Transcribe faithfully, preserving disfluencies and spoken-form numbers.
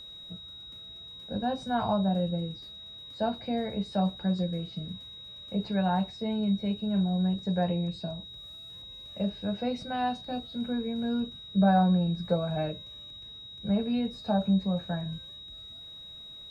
But that's not all that it is. Self-care is self-preservation. It's relaxing and taking a moment to better yourself. If a face mask helps improve your mood, by all means, go ahead. Maybe it's talking to a friend.